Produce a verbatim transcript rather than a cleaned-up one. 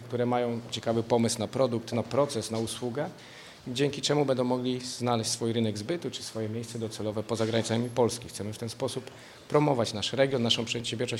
które mają ciekawy pomysł na produkt, na proces, na usługę, dzięki czemu będą mogli znaleźć swój rynek zbytu czy swoje miejsce docelowe poza granicami Polski. Chcemy w ten sposób promować nasz region, naszą przedsiębiorczość